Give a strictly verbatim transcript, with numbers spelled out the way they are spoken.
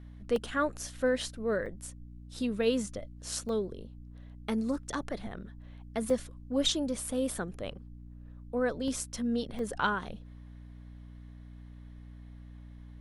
The Count's first words, he raised it slowly and looked up at him as if wishing to say something, or at least to meet his eye.